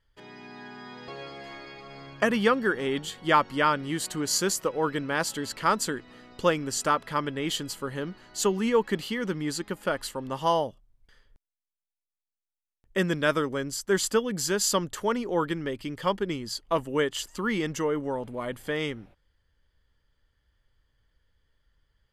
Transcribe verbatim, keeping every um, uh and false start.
At a younger age, Jaap Jan used to assist the organ master's concert, playing the stop combinations for him so Leo could hear the music effects from the hall. In the Netherlands, there still exist some twenty organ-making companies, of which three enjoy worldwide fame.